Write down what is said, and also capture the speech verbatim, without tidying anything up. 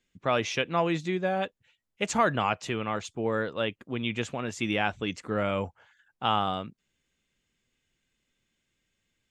you probably shouldn't always do that. It's hard not to in our sport, like when you just want to see the athletes grow. Um,